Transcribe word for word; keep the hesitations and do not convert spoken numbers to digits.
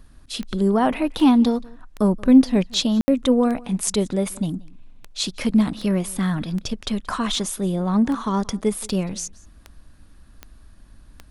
She blew out her candle, opened her chamber door, and stood listening. She could not hear a sound and tiptoed cautiously along the hall to the stairs.